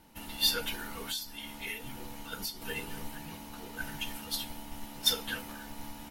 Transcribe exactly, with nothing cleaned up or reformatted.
Community Center hosts the annual Pennsylvania Renewable Energy Festival in September.